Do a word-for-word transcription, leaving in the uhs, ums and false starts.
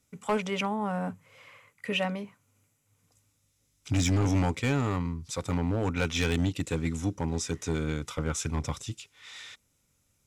plus proche des gens euh, que jamais. Les humains vous manquaient à un certain moment, au-delà de Jérémy qui était avec vous pendant cette euh, traversée de l'Antarctique ?